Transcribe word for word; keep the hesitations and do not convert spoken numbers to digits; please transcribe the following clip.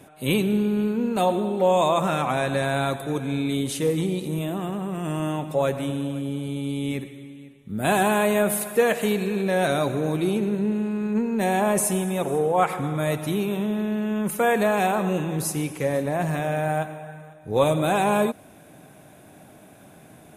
إن الله على كل شيء قدير ما يفتح الله للناس من رحمة فلا ممسك لها وما